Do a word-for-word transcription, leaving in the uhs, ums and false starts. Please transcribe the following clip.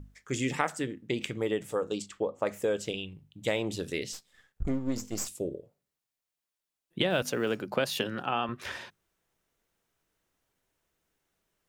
because you'd have to be committed for at least what, like thirteen games of this. Who is this for? Yeah, that's a really good question. Um,